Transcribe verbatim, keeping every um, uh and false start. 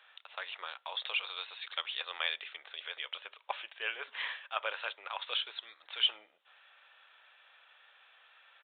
sage ich mal, Austausch, also das ist, glaube ich, eher so meine Definition, ich weiß nicht, ob das jetzt offiziell ist, aber das heißt ein Austausch zwischen